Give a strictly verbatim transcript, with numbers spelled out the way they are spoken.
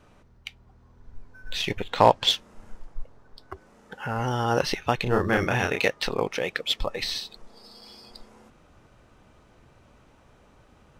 Stupid cops. Uh, let's see if I can remember how to get to Lord Jacob's place.